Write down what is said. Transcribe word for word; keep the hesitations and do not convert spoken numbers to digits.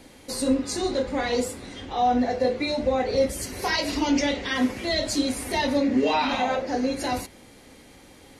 Zoom to the price on the billboard. It's five hundred thirty-seven wow. naira per liter.